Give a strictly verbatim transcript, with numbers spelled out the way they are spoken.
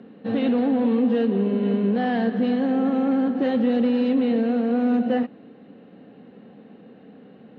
جنات تجري من